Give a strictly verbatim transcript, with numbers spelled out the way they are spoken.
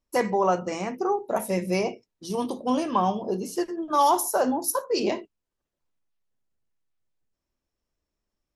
cebola dentro para ferver, junto com limão. Eu disse, nossa, eu não sabia.